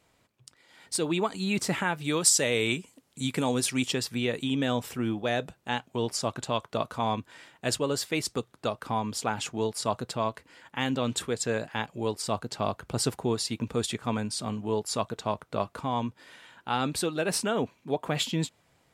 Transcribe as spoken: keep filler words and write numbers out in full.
So we want you to have your say. You can always reach us via email through web at world soccer talk dot com, as well as facebook.com slash World Soccer Talk, and on Twitter at World Soccer Talk. Plus, of course, you can post your comments on world soccer talk dot com. Um, so let us know. What questions